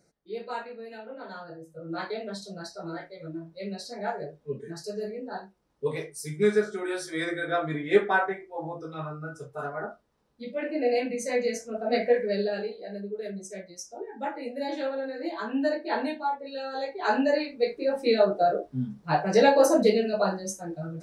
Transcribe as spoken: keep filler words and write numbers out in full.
ఏ party పోయినప్పుడు నన్ను ఆదరిస్తారు. నాకేం నష్టం నష్టం నాకేమన్నా ఏం నష్టం కాదు కదా, నష్టం జరిగిందా? ఓకే, సిగ్నేచర్ స్టూడియోస్ వేదికగా మీరు ఏ పార్టీకి పోబోతున్నారన్నది చెప్తారా మేడం? ఇప్పటికీ నేనేం డిసైడ్ చేసుకుంటాను, ఎక్కడికి వెళ్ళాలి అన్నది కూడా ఏం డిసైడ్ చేసుకోవాలి. బట్ ఇందిరా శోభన్ అనేది అందరికి, అన్ని పార్టీల వాళ్ళకి అందరి వ్యక్తిగా ఫీల్ అవుతారు. ప్రజల కోసం జెన్యూన్ గా పనిచేస్తాను కాబట్టి